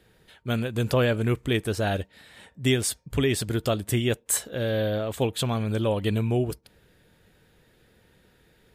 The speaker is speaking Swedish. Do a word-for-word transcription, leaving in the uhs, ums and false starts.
Men den tar ju även upp lite så här, dels polisbrutalitet, eh, folk som använder lagen emot.